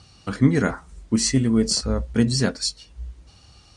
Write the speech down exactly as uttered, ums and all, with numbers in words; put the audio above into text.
В мира усиливается предвзятость.